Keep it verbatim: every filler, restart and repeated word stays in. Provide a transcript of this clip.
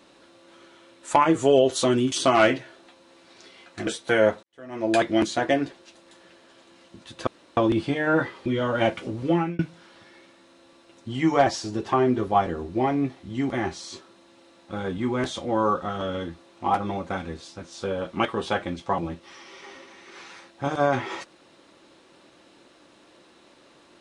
five volts on each side. And just uh, turn on the light one second to tell you here we are at one U S is the time divider. one U S. Uh, U S or uh, well, I don't know what that is. That's uh, microseconds probably. Uh,